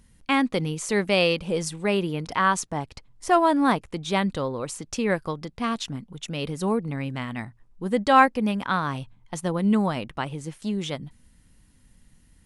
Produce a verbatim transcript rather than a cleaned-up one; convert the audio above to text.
Anthony surveyed his radiant aspect, so unlike the gentle or satirical detachment which made his ordinary manner, with a darkening eye, as though annoyed by his effusion.